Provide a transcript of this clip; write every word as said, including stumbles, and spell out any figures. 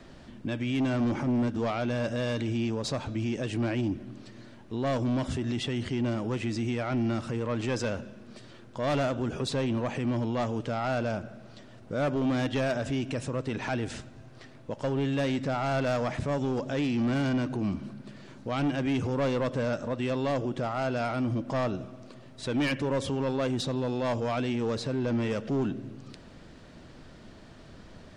نبينا محمد وعلى آله وصحبه أجمعين. اللهم اغفر لشيخنا وجزه عنا خير الجزاء. قال أبو الحسين رحمه الله تعالى: باب ما جاء في كثرة الحلف، وقول الله تعالى: واحفظوا أيمانكم. وعن أبي هريرة رضي الله تعالى عنه قال: سمعت رسول الله صلى الله عليه وسلم يقول: